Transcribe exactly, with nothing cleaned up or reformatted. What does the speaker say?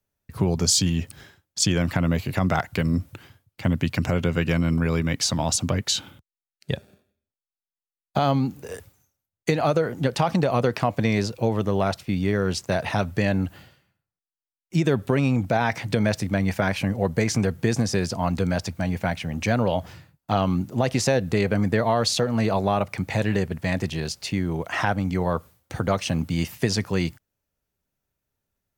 cool to see see them kind of make a comeback and kind of be competitive again and really make some awesome bikes. Yeah. Um, in other, you know, talking to other companies over the last few years that have been either bringing back domestic manufacturing or basing their businesses on domestic manufacturing in general, um, like you said, Dave, I mean, there are certainly a lot of competitive advantages to having your production be physically